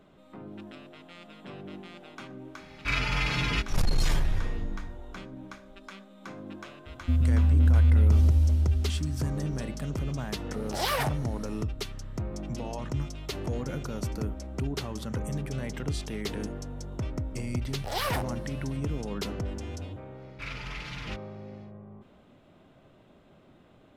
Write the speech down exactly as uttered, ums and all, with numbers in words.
Gabby Carter. She is an American film actress and model. Born four August two thousand in United States. Age twenty-two year old.